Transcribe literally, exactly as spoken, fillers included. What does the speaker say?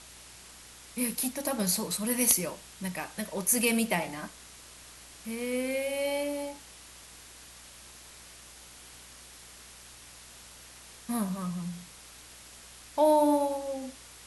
いや、きっと多分そ、それですよ。なんか、なんかお告げみたいな。へえ。うんうんうん。おー。